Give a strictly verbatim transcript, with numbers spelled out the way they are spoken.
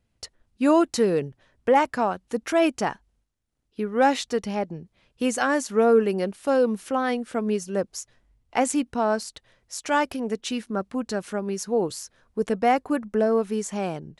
Your turn, Blackheart the traitor. He rushed at Haddon, his eyes rolling and foam flying from his lips, as he passed, striking the chief Maputa from his horse with a backward blow of his hand.